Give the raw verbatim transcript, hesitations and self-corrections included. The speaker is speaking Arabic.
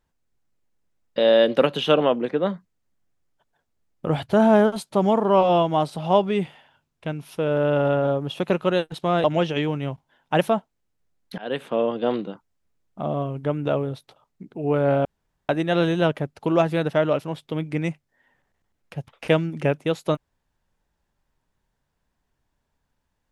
آه، انت رحت شرم قبل كده؟ رحتها يا اسطى مرة مع صحابي. كان في، مش فاكر قرية اسمها أمواج عيون يو، عارفها؟ عارفها، اه جامدة. اه جامدة أوي يا اسطى. وبعدين يلا ليلة كانت كل واحد فينا دافع له ألفين وستمية جنيه. كانت كام، كانت يا اسطى